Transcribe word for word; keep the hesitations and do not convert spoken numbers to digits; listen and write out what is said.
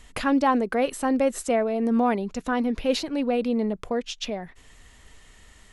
come down the great sunbathed stairway in the morning to find him patiently waiting in a porch chair.